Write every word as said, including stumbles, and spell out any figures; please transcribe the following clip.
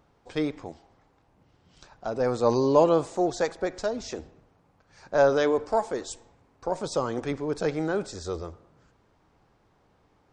people. Uh, there was a lot of false expectation. Uh, there were prophets prophesying and people were taking notice of them.